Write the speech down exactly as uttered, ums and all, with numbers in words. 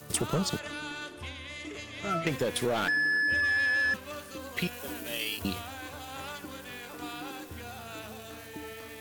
Let's replace it. I think that's right. People may